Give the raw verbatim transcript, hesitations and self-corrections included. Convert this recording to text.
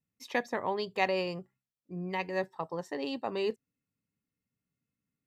trips are only getting negative publicity, but maybe